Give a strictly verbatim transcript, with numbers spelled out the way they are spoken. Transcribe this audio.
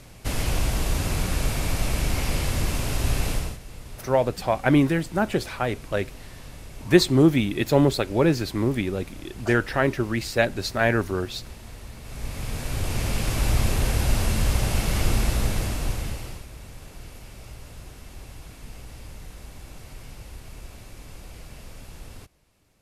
After all the talk, I mean, there's not just hype. Like, this movie, it's almost like, what is this movie? Like, they're trying to reset the Snyderverse.